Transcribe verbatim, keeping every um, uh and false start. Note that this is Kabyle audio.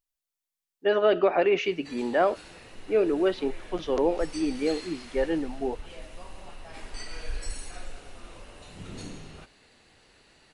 Ladɣa deg uḥric ideg yenna yiwen n wass n txuẓru ad d-yili izgaren mmuh.